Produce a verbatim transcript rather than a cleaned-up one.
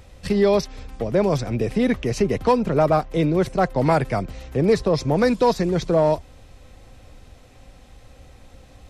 ríos, podemos decir que sigue controlada en nuestra comarca. En estos momentos, en nuestro